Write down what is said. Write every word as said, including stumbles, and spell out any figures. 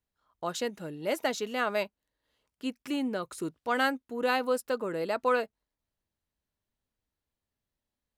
अशें धल्लेंच नाशिल्लें हावें. कितली नकसूदपणान पुराय वस्त घडयल्या पळय.